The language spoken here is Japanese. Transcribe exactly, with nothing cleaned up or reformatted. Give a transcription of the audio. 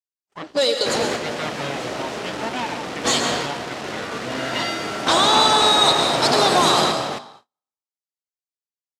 ということです。ああ、あとはまあ